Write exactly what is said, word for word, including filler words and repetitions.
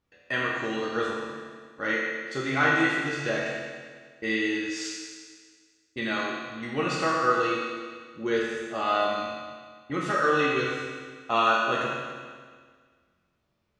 Emrakul, or Grizzle, right? So the idea for this deck is, you know, you want to start early with, um, you want to start early with, uh, like a,